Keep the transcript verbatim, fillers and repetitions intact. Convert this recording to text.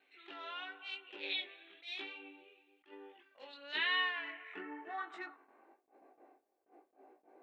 Longing in me, oh life, won't you